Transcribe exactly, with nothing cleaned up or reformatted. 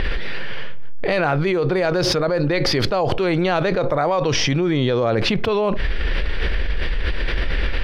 ένα, δύο, τρία, τέσσερα, πέντε, έξι, επτά, οκτώ, εννιά, δέκα, τραβάω το σινούδι για το αλεξίπτωτο.